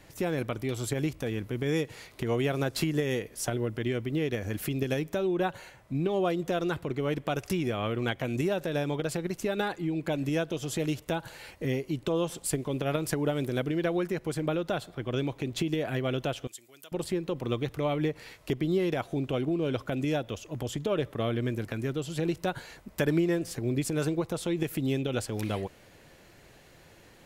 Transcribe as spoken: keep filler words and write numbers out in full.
El Partido Socialista y el P P D, que gobierna Chile, salvo el periodo de Piñera, desde el fin de la dictadura, no va a internas porque va a ir partida. Va a haber una candidata de la democracia cristiana y un candidato socialista, eh, y todos se encontrarán seguramente en la primera vuelta y después en balotaje. Recordemos que en Chile hay balotaje con cincuenta por ciento, por lo que es probable que Piñera, junto a alguno de los candidatos opositores, probablemente el candidato socialista, terminen, según dicen las encuestas hoy, definiendo la segunda vuelta.